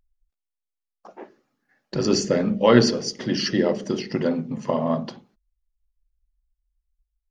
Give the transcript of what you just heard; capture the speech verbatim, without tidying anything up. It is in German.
Das ist ein äußerst klischeehaftes Studentenfahrrad.